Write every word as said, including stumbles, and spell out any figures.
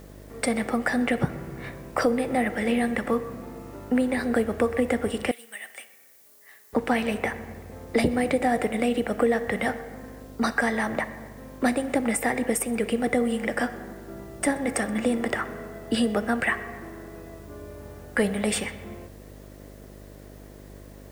ꯆꯅꯐꯝ ꯈꯪꯗ꯭ꯔꯕ ꯈꯣꯡꯅꯦꯠꯅꯔꯕ ꯂꯩꯔꯥꯡꯗꯕꯨ ꯃꯤꯅ ꯍꯪꯒꯣꯏꯕ ꯄꯣꯛꯂꯣꯏꯗꯕꯒꯤ ꯀꯔꯤ ꯃꯔꯝ ꯂꯩ? ꯎꯄꯥꯏ ꯂꯩꯇ ꯂꯩꯃꯥꯏꯗ ꯇꯥꯗꯨꯅ ꯂꯩꯔꯤꯕ ꯒꯨꯂꯥꯞꯇꯨꯅ ꯃꯀꯥ ꯂꯥꯝꯅ ꯃꯅꯤꯡ ꯇꯝꯅ ꯁꯥꯠꯂꯤꯕꯁꯤꯡꯗꯨꯒꯤ ꯃꯇꯧ ꯌꯦꯡꯂꯒ ꯆꯥꯡꯅ ꯆꯥꯡꯅ ꯂꯦꯟꯕꯗꯣ ꯌꯦꯡꯕ ꯉꯝꯕ꯭ꯔꯥ? ꯀꯩꯅꯣ ꯂꯩꯁꯦ?